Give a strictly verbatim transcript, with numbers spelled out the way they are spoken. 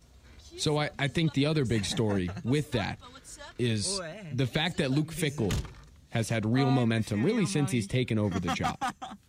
So I, I think the other big story with that is the fact that Luke Fickell has had real momentum really since he's taken over the job.